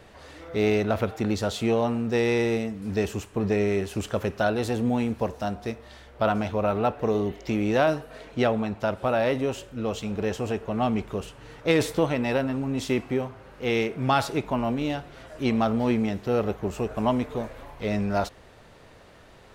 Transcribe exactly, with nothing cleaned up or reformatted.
Eh, la fertilización de, de, sus, de sus cafetales es muy importante para mejorar la productividad y aumentar para ellos los ingresos económicos. Esto genera en el municipio eh, más economía y más movimiento de recursos económicos en las